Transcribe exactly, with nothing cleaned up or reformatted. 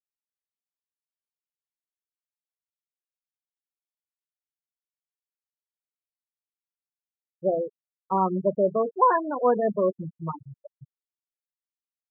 Right. Um, that they're both one or they're both one.